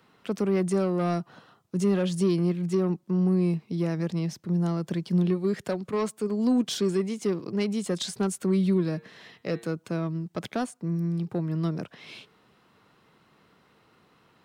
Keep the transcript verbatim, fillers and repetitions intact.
который я делала в день рождения, где мы, я, вернее, вспоминала треки нулевых, там просто лучшие. Зайдите, найдите от шестнадцатого июля этот э, подкаст, не помню номер.